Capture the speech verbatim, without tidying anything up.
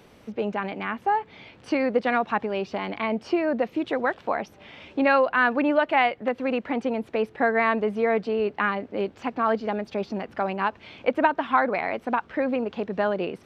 being done at NASA to the general population and to the future workforce. You know, uh, when you look at the three D printing in space program, the zero G uh, the technology demonstration that's going up, it's about the hardware. It's about proving the capabilities.